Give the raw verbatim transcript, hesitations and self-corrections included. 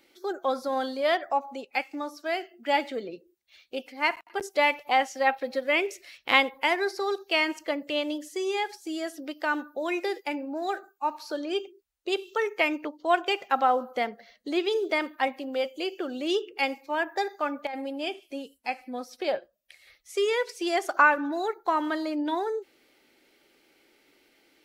ozone layer of the atmosphere gradually. It happens that as refrigerants and aerosol cans containing C F Cs become older and more obsolete, people tend to forget about them, leaving them ultimately to leak and further contaminate the atmosphere. C F Cs are more commonly known